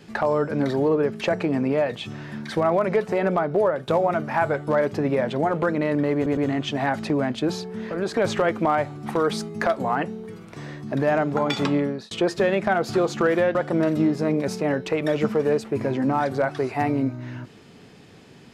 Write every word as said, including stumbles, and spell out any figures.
colored, and there's a little bit of checking in the edge. So when I want to get to the end of my board, I don't want to have it right up to the edge. I want to bring it in maybe, maybe an inch and a half, two inches. I'm just going to strike my first cut line. And then I'm going to use just any kind of steel straight edge. I recommend using a standard tape measure for this because you're not exactly hanging